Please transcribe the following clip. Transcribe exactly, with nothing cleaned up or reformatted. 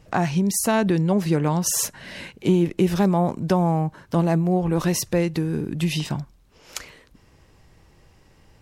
ahimsa, de non-violence, et, et vraiment dans, dans l'amour, le respect de, du vivant.